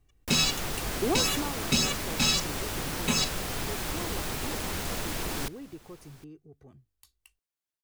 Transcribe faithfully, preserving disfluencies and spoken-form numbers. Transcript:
One small way the curtain dey open.